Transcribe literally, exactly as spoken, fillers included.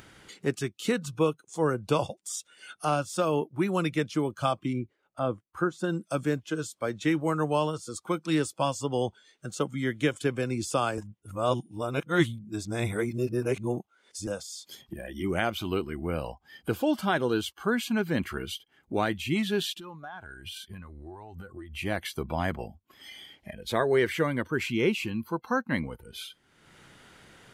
It's a kid's book for adults. Uh, so we want to get you a copy of Person of Interest by J. Warner Wallace as quickly as possible. And so for your gift of any size, well, yes. Yeah, you absolutely will. The full title is Person of Interest, Why Jesus Still Matters in a World That Rejects the Bible. And it's our way of showing appreciation for partnering with us.